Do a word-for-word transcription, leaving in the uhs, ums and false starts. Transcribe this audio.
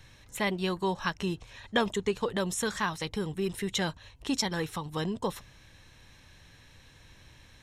San Diego, Hoa Kỳ, đồng chủ tịch hội đồng sơ khảo giải thưởng VinFuture khi trả lời phỏng vấn của